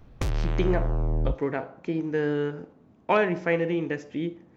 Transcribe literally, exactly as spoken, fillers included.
heating up a product okay in the oil refinery industry